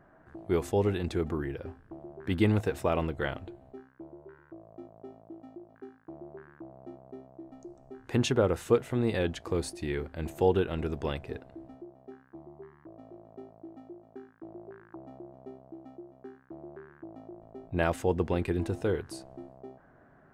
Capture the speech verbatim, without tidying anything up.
We will fold it into a burrito. Begin with it flat on the ground. Pinch about a foot from the edge close to you and fold it under the blanket. Now fold the blanket into thirds.